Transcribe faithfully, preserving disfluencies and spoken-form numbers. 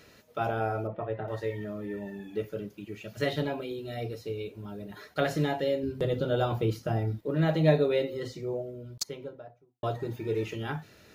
para mapakita ko sa inyo yung different features niya. Pasensya na maingay kasi umaga na. Kalasin natin, ganito na lang FaceTime. Una natin gagawin is yung single bathroom mod configuration niya.